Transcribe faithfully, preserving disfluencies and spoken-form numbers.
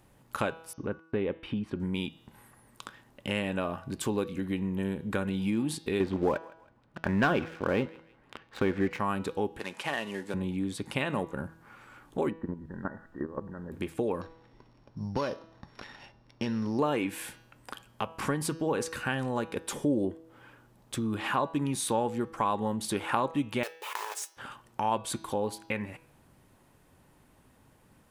cut, let's say, a piece of meat. And uh, the tool that you're gonna, gonna use is what? A knife, right? So if you're trying to open a can, you're gonna use a can opener. Or you can use a knife too, I've done it before. But in life, a principle is kind of like a tool to helping you solve your problems, to help you get past obstacles and